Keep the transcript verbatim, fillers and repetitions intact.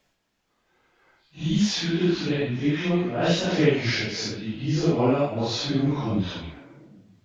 Dies führte zu der Entwicklung leichter Feldgeschütze, die diese Rolle ausführen konnten.